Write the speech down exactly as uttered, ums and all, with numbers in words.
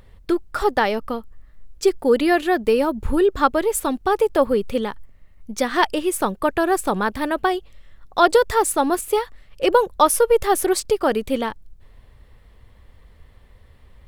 ଦୁଃଖଦାୟକ ଯେ କୋରିଅର୍‌ର ଦେୟ ଭୁଲ୍ ଭାବରେ ସମ୍ପାଦିତ ହୋଇଥିଲା, ଯାହା ଏହି ସଙ୍କଟର ସମାଧାନ ପାଇଁ ଅଯଥା ସମସ୍ୟା ଏବଂ ଅସୁବିଧା ସୃଷ୍ଟି କରିଥିଲା